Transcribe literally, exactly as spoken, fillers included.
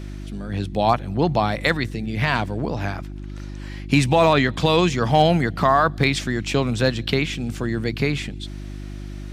customer has bought and will buy everything you have or will have. He's bought all your clothes, your home, your car, pays for your children's education, for your vacations.